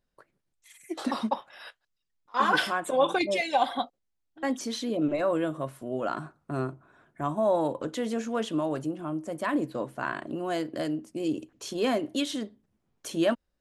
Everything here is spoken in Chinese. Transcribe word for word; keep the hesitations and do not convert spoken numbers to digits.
哦就啊，很夸张。怎么会这样？但其实也没有任何服务了，嗯，然后呃这就是为什么我经常在家里做饭，因为嗯，你体验一是体验。